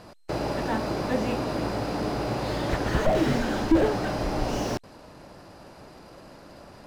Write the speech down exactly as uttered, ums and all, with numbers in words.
Vas-y.